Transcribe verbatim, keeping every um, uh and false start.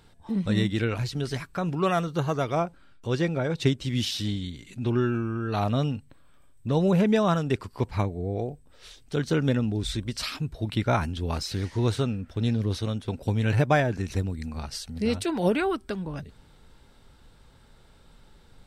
어, 얘기를 하시면서 약간 물러나는 듯 하다가 어젠가요? 제이티비씨 논란은 너무 해명하는데 급급하고 쩔쩔매는 모습이 참 보기가 안 좋았어요. 그것은 본인으로서는 좀 고민을 해봐야 될 대목인 것 같습니다. 네, 좀 어려웠던 것 같아요.